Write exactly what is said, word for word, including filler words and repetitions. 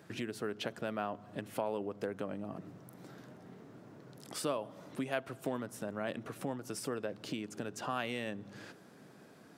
you to sort of check them out and follow what they're going on. So we have performance then, right? And performance is sort of that key. It's going to tie in